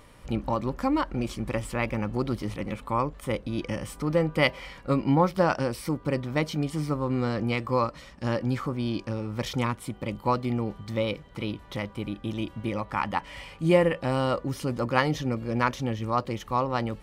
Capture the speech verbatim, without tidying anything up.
odlukama, mislim pre svega na buduće srednjoškolce i studente, možda su pred većim izazovom njego, njihovi vršnjaci pre godinu, dve, tri, četiri ili bilo kada. Jer usled ograničenog načina života i školovanja